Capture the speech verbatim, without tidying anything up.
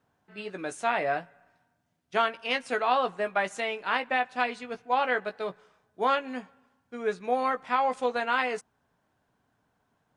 be the Messiah, John answered all of them by saying, I baptize you with water, but the one who is more powerful than I is